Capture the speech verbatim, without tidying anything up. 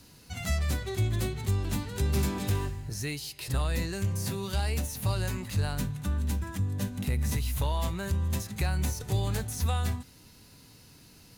Sich knäulen zu reizvollem Klang, keck sich formend, ganz ohne Zwang.